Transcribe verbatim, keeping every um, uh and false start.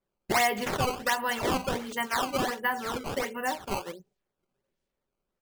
É, de sete da manhã até dezenove horas da noite, segunda-feira.